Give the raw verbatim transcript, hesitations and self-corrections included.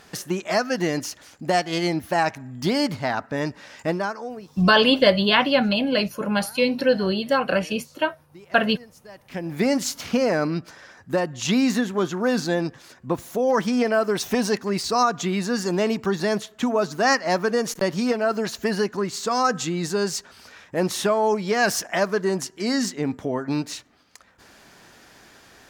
the evidence that it in fact did happen, and not only valida diàriament la informació introduïda al registre per dir that convinced him that Jesus was risen before he and others physically saw Jesus, and then he presents to us that evidence that he and others physically saw Jesus. And so, yes, evidence is important.